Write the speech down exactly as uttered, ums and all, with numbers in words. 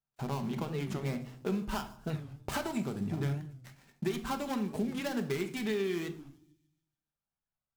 처럼 이거는 일종의 음파, 파동이거든요. 네. 근데 이 파동은 공기라는 매질을